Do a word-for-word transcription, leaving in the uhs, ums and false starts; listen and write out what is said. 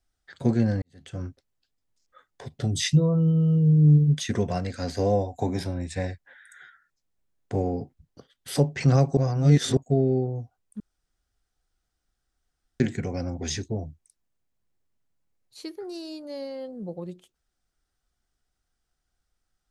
거기는 이제 좀 보통 신혼지로 많이 가서 거기서는 이제 뭐 서핑하고 하노이 쏘고 즐기러 가는 곳이고 시드니는 뭐 어디